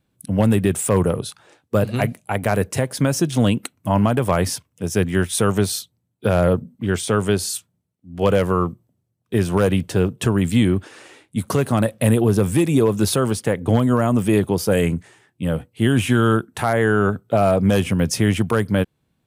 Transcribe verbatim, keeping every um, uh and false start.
and one they did photos. But mm-hmm. I, I got a text message link on my device that said your service, uh, your service, whatever is ready to to review. You click on it, and it was a video of the service tech going around the vehicle saying, you know, here's your tire uh, measurements, here's your brake measurements.